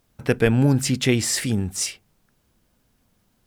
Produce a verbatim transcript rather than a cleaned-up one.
pe munții cei sfinți.